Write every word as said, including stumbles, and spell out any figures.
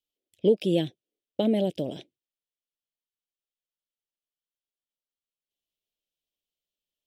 Lukija Pamela Tola.